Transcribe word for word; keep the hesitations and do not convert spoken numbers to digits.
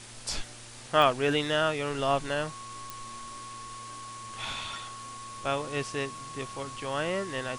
Oh, really now? You're in love now? But is it for Joanne? And I